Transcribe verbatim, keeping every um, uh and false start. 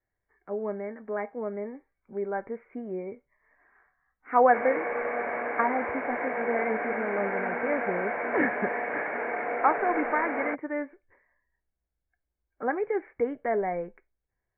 a woman, a black woman. We love to see it. However, I had two questions for her, and she's no longer my therapist. Also, before I get into this, let me just state that, like,